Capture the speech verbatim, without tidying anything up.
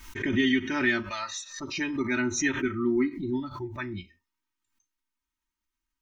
cerca di aiutare Abbas facendo garanzia per lui in una compagnia.